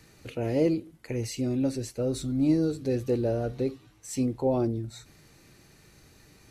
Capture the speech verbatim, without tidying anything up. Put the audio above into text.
Israel creció en los Estados Unidos desde la edad de cinco años.